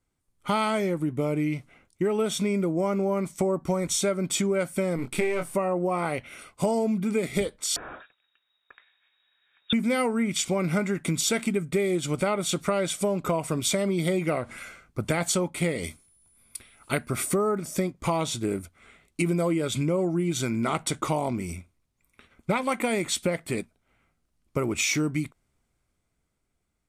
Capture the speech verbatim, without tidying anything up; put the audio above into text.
Hi, everybody. You're listening to one oh four point seven two F M, K F R Y, home to the hits. We've now reached one hundred consecutive days without a surprise phone call from Sammy Hagar, but that's okay. I prefer to think positive, even though he has no reason not to call me. Not like I expect it, but it would sure be